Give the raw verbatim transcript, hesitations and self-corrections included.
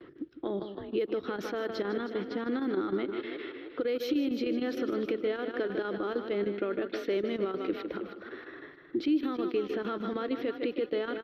ओह, ये तो खासा जाना पहचाना नाम है। कुरैशी इंजीनियर्स और उनके तैयार करदा बाल पेन प्रोडक्ट से मैं वाकिफ़ था। जी हाँ वकील साहब, हमारी फैक्ट्री के तैयार